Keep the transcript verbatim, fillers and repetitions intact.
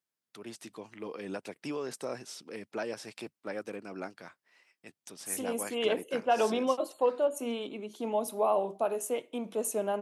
turístico. Lo, el atractivo de estas eh, playas es que playas de arena blanca, entonces el Sí, agua es sí, es que clarita. claro, Sí, sí. vimos fotos y y dijimos: "Guau, parece impresionante".